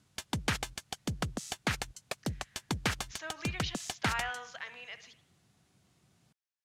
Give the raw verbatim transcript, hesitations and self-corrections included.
So leadership styles, I mean, it's a